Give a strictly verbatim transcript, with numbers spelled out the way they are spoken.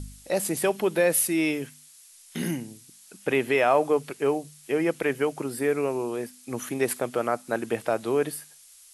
É assim, se eu pudesse prever algo, eu, eu, eu ia prever o Cruzeiro no fim desse campeonato na Libertadores.